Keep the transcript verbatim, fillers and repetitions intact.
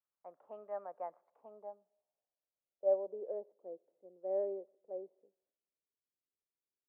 and kingdom against kingdom. There will be earthquakes in various places.